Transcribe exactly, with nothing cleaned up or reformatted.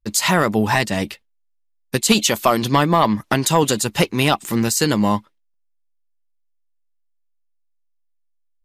a terrible headache. The teacher phoned my mum and told her to pick me up from the cinema.